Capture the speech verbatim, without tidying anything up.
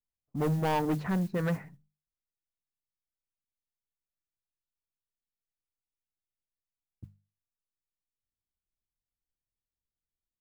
มุมมองวิชั่นใช่ไหม